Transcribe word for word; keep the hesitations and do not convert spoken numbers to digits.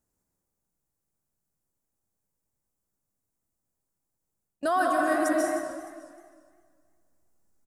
No, yo me he visto,